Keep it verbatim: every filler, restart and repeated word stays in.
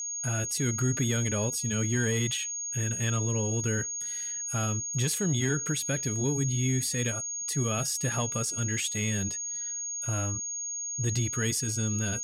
uh, to a group of young adults, you know, your age and, and a little older. Um, just from your perspective, what would you say to to us to help us understand um, the deep racism that